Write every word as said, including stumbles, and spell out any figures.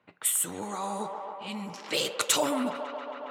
Exuro invictum.